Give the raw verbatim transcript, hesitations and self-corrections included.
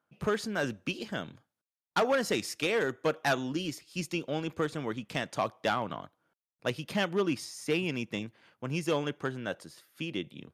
person that's beat him. I wouldn't say scared, but at least he's the only person where he can't talk down on. Like, he can't really say anything when he's the only person that's defeated you.